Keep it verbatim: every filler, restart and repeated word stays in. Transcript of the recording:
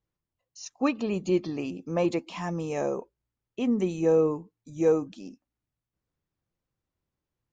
Squiggly Diddly made a cameo in the Yo Yogi!